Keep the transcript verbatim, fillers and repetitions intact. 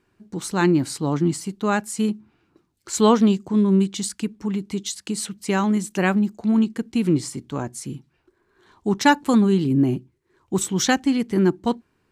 послания в сложни ситуации, сложни икономически, политически, социални, здравни, комуникативни ситуации. Очаквано или не, от слушателите на под